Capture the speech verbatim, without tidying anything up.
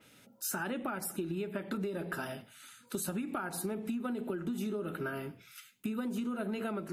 सारे पार्ट्स के लिए फैक्टर दे रखा है, तो सभी पार्ट्स में P one equal to zero रखना है। पी वन जीरो रखने का मतलब